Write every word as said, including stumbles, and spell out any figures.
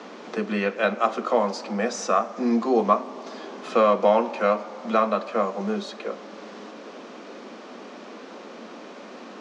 Det blir en afrikansk mässa, ngoma, för barnkör, blandad kör och musiker.